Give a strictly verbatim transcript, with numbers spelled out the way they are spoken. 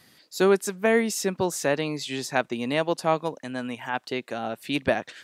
So it's a very simple settings. You just have the enable toggle and then the haptic uh, feedback.